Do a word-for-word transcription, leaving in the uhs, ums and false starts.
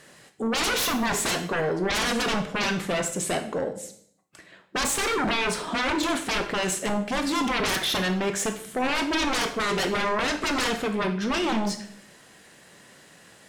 Why should we set goals? Why is it important for us to set goals? Well, setting goals holds your focus and gives you direction and makes it far more likely that you'll live the life of your dreams